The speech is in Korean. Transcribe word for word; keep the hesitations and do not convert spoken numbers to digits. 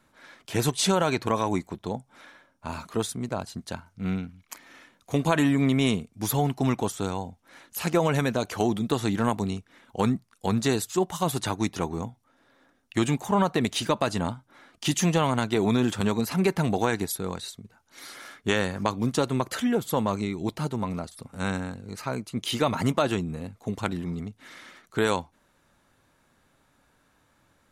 계속 치열하게 돌아가고 있고 또. 아, 그렇습니다. 진짜. 음. 공팔일육 님이 무서운 꿈을 꿨어요. 사경을 헤매다 겨우 눈 떠서 일어나 보니 언, 언제 소파 가서 자고 있더라고요. 요즘 코로나 때문에 기가 빠지나? 기충전환하게 오늘 저녁은 삼계탕 먹어야겠어요. 하셨습니다. 예, 막 문자도 막 틀렸어. 막 이 오타도 막 났어. 예, 지금 기가 많이 빠져 있네. 공팔일육 님이. 그래요.